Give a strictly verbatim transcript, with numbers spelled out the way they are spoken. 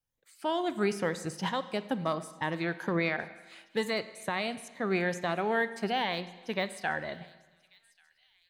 full of resources to help get the most out of your career. Visit science careers dot org today to get started.